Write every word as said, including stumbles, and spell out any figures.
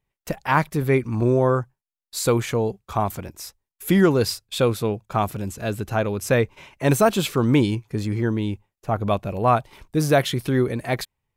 to activate more social confidence. Fearless social confidence, as the title would say. And it's not just for me, because you hear me talk about that a lot. This is actually through an ex